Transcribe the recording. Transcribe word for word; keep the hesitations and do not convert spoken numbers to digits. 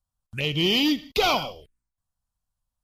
Ready, go!